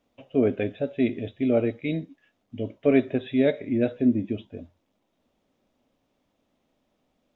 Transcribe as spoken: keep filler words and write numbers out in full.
Moztu eta itsatsi estiloarekin doktore tesiak idazten dituzte.